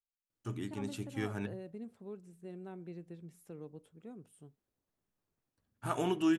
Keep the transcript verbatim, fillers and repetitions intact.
Çok Ya ilgini çekiyor mesela hani. e, benim favori dizilerimden biridir Mister Robot'u biliyor musun? Ha onu